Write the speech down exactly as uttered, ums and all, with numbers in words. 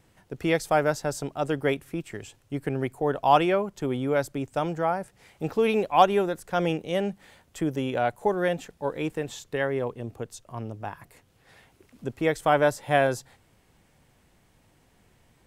The P X five S has some other great features. You can record audio to a U S B thumb drive, including audio that's coming in to the uh, quarter inch or eighth inch stereo inputs on the back. The P X five S has